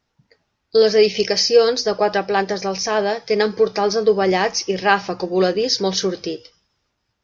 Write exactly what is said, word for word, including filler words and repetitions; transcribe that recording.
Les edificacions, de quatre plantes d'alçada, tenen portals adovellats i ràfec o voladís molt sortit.